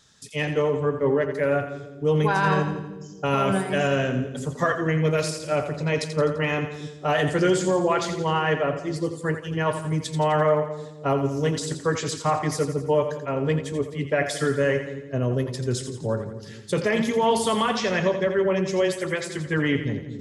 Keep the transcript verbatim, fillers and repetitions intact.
Andover, Billerica, Wilmington, wow. uh, nice. um, for partnering with us uh, for tonight's program. Uh, and for those who are watching live, uh, please look for an email from me tomorrow uh, with links to purchase copies of the book, a link to a feedback survey, and a link to this recording. So thank you all so much, and I hope everyone enjoys the rest of their evening.